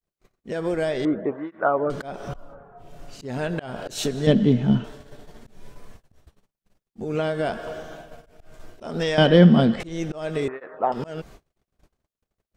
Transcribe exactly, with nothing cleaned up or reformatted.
မြတ်ဗုဒ္ဓဤတပိသာဝကယဟန္တာအရှင်မြတ်တွေဟာမူလကသံဃာထဲမှာခီးသွားနေတဲ့တာမန်